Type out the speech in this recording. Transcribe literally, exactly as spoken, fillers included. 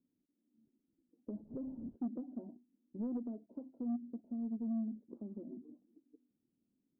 Das Schloss Chewbacca wurde bei Capcoms Verteidigung nicht erwähnt.